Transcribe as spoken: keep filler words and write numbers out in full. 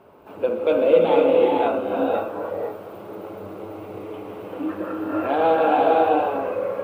Đừng có nể nang nể thần nữa. À,